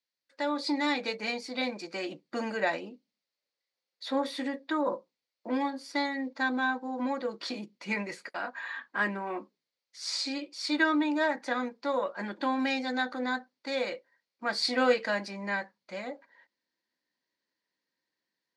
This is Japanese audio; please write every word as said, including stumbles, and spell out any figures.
蓋をしないで電子レンジでいっぷんぐらい。そうすると、温泉卵もどきっていうんですか？あの、し白身がちゃんと、あの、透明じゃなくなって、ま、白い感じになって